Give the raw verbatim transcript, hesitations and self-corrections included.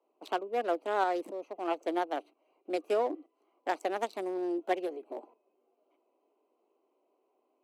Saludes, la otra hizo eso con las tenadas. Metió las tenadas en un periódico.